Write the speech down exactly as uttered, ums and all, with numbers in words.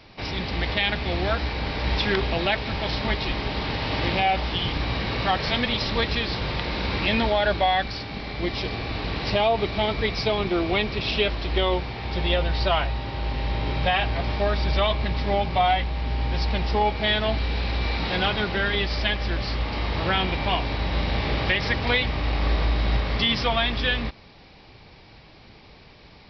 into mechanical work through electrical switching. We have the proximity switches in the water box which tell the concrete cylinder when to shift to go to the other side. That, of course, is all controlled by this control panel and other various sensors around the pump. Basically, diesel engine,